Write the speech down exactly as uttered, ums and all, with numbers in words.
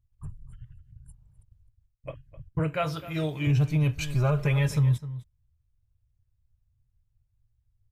Por acaso, eu, eu já tinha pesquisado, tenho essa noção